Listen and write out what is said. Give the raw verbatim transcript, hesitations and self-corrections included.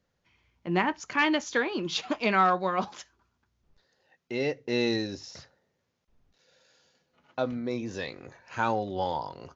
And that's kind of strange in our world. It is amazing how long